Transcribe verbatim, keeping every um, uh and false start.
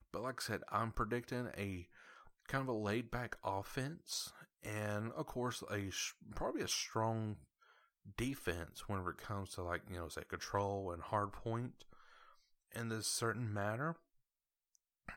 But like I said, I'm predicting a kind of a laid-back offense, and of course, a probably a strong defense whenever it comes to, like, you know, say control and hard point in this certain matter.